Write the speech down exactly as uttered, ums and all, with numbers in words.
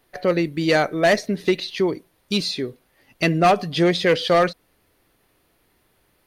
actually be a lasting fix to issue, and not just a short